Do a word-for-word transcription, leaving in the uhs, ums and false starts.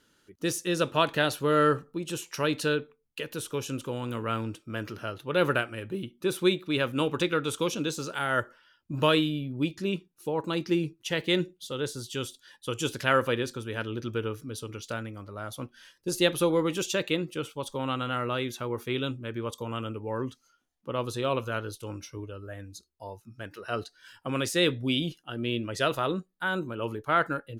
This is a podcast where we just try to get discussions going around mental health, whatever that may be. This week, we have no particular discussion. This is our bi-weekly, fortnightly check-in. So this is just, so just to clarify this, because we had a little bit of misunderstanding on the last one. This is the episode where we just check in, just what's going on in our lives, how we're feeling, maybe what's going on in the world. But obviously all of that is done through the lens of mental health. And when I say we, I mean myself, Alan, and my lovely partner in